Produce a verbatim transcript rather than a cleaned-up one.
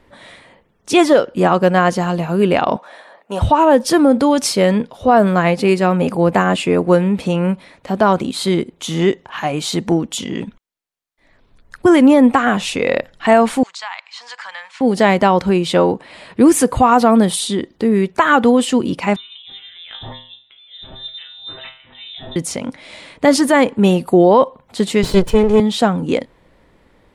接着也要跟大家聊一聊，你花了这么多钱换来这张美国大学文凭，它到底是值还是不值？为了念大学还要负债，甚至可能负债到退休，如此夸张的事，对于大多数已开发事情，但是在美国这却是天天上演。